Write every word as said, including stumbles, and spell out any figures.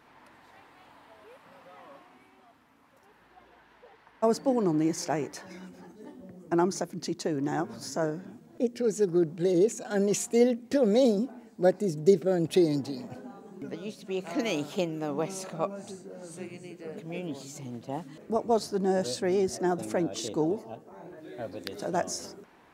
I was born on the estate, and I'm seventy-two now, so... It was a good place, and it's still, to me, but it's different changing. There used to be a clinic in the Westcott Community Centre. What was the nursery is now the French school, so that's